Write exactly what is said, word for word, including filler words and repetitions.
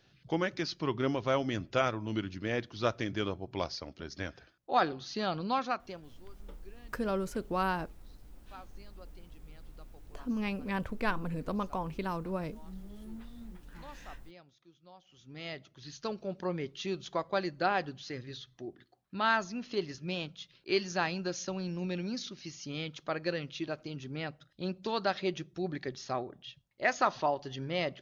Como é que esse programa vai aumentar o número de médicos atendendo a população, presidenta? Olha, Luciano, nós já temos hoje um grande คือเรารู้สึกว่าทำงานงานทุกอย่างมันถึงต้องมากองที่เราด้วย Nós sabemos que os nossos médicos estão comprometidos com a qualidade do serviço público, mas infelizmente eles ainda são em número insuficiente para garantir atendimento em toda a rede pública de saúde. Essa falta de médicos